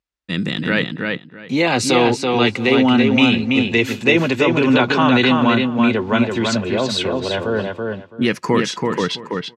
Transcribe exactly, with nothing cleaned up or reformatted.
And then, right, and, right, and, right. Yeah, so, yeah, so like they like wanted they me. Wanted me. If they, if they went to Phil Bloom dot com, they didn't want me to run it through somebody else or whatever. Yeah, of course, of course, of course.